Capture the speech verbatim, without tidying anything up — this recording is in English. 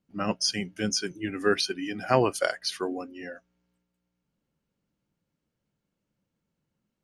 Mount Saint Vincent University in Halifax for one year.